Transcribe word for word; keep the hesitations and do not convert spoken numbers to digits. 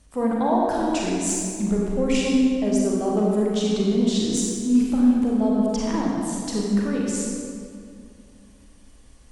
For in all countries, in proportion as the love of virtue diminishes, we find the love of talents to increase.